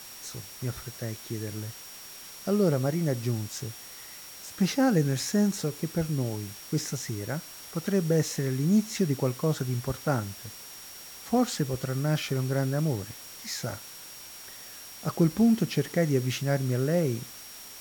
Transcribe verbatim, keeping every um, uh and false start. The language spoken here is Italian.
mi affrettai a chiederle. Allora Marina aggiunse: speciale nel senso che per noi questa sera potrebbe essere l'inizio di qualcosa di importante. Forse potrà nascere un grande amore, chissà. A quel punto cercai di avvicinarmi a lei